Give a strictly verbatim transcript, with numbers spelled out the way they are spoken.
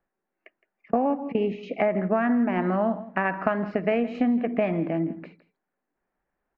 Four fish and one mammal are conservation dependent.